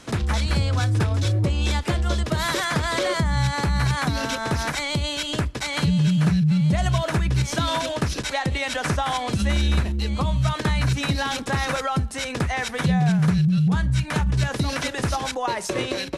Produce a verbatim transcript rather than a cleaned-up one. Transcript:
Long time we run things every year. One thing you have to tell somebody be some boy sing.